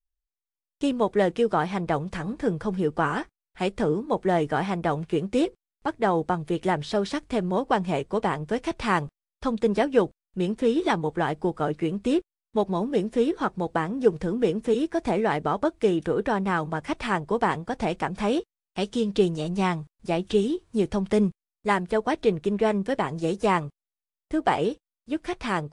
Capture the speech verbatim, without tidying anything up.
Khi một lời kêu gọi hành động thẳng thừng không hiệu quả, hãy thử một lời gọi hành động chuyển tiếp, bắt đầu bằng việc làm sâu sắc thêm mối quan hệ của bạn với khách hàng. Thông tin giáo dục, miễn phí là một loại cuộc gọi chuyển tiếp. Một mẫu miễn phí hoặc một bản dùng thử miễn phí có thể loại bỏ bất kỳ rủi ro nào mà khách hàng của bạn có thể cảm thấy. Hãy kiên trì nhẹ nhàng, giải trí, nhiều thông tin, làm cho quá trình kinh doanh với bạn dễ dàng. Thứ bảy, giúp khách hàng